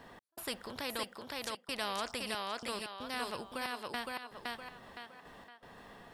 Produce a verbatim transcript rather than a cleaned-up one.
Dịch cũng thay đổi cũng thay đổi khi đó tình đó tình đó Nga và Ukraine và Ukraine